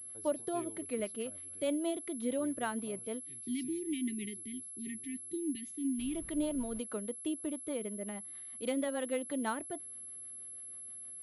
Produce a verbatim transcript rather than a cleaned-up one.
போர்ட்டோவுக்கு கிழக்கே தென்மேற்கு ஜிரோன் பிராந்தியத்தில் லிபோர்ன் என்னுமிடத்தில் ஒரு ட்ரக்கும் பஸ்ஸும் நேருக்கு நேர் மோதிக்கொண்டு தீப்பிடித்து எரிந்தன. இறந்தவர்களுக்கு நாற்பத்தி